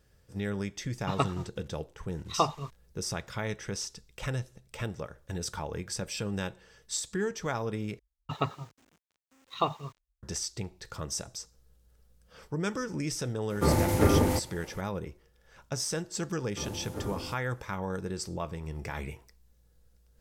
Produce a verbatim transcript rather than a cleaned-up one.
nearly two thousand adult twins. The psychiatrist Kenneth Kendler and his colleagues have shown that spirituality are distinct concepts. Remember Lisa Miller's definition of spirituality, a sense of relationship to a higher power that is loving and guiding.